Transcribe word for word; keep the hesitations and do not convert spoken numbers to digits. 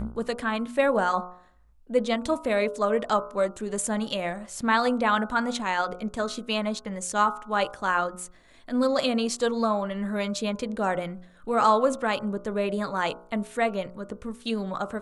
with a kind farewell, the gentle fairy floated upward through the sunny air, smiling down upon the child until she vanished in the soft white clouds, and little Annie stood alone in her enchanted garden, where all was brightened with the radiant light and fragrant with the perfume of her